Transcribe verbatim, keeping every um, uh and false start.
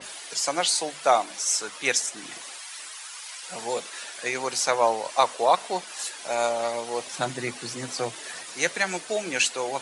персонаж Султан с перстнями. Вот. Его рисовал Аку-Аку, вот, Андрей Кузнецов. Я прямо помню, что он